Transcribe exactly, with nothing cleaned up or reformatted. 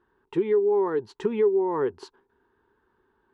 To your wards, to your wards.